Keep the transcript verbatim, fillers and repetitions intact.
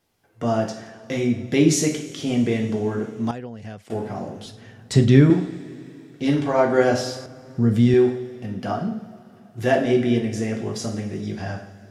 but a basic Kanban board might only have four columns: to do, in progress, review, and done. That may be an example of something that you have